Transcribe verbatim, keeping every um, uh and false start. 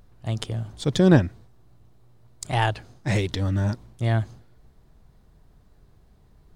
Thank you. So tune in. Ad. I hate doing that. Yeah.